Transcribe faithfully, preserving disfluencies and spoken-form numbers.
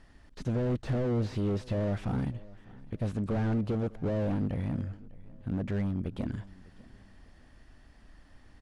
To the very toes he is terrified, because the ground giveth way under him, and the dream beginneth.